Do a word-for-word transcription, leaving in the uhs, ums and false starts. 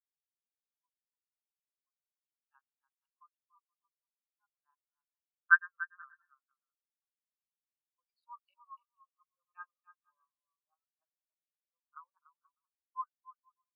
Por eso hemos logrado a una